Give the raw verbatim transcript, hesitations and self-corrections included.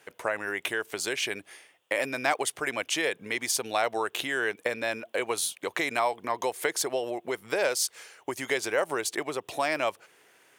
a primary care physician. And then that was pretty much it. Maybe some lab work here, and, and then it was, okay, now now go fix it. Well, with this, with you guys at Everest, it was a plan of,